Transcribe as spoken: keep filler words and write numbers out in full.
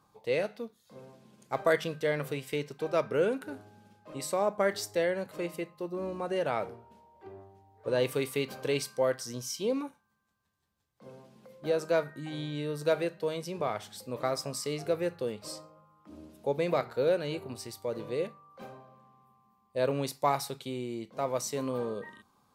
teto. A parte interna foi feita toda branca. E só a parte externa que foi feita todo madeirado. Daí foi feito três portas em cima. E, as e os gavetões embaixo. No caso são seis gavetões. Ficou bem bacana aí, como vocês podem ver. Era um espaço que estava sendo